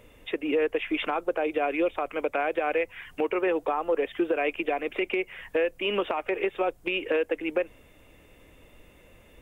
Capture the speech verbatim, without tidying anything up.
तशवीशनाक बताई जा रही है और साथ में बताया जा रहा है मोटरवे हुकाम और रेस्क्यू ज़राए की जानिब से कि तीन मुसाफिर इस वक्त भी तकरीबन